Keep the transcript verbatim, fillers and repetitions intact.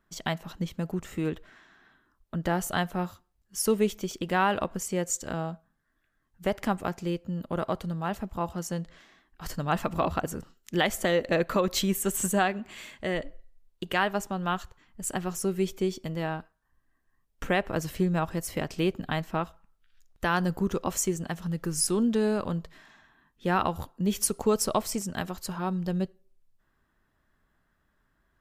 sich einfach nicht mehr gut fühlt. Und das ist einfach so wichtig, egal ob es jetzt äh, Wettkampfathleten oder Otto-Normalverbraucher sind, Otto-Normalverbraucher, also Lifestyle-Coaches sozusagen, äh, egal was man macht, ist einfach so wichtig in der Prep, also vielmehr auch jetzt für Athleten einfach, da eine gute Off-Season, einfach eine gesunde und ja auch nicht zu kurze Off-Season einfach zu haben, damit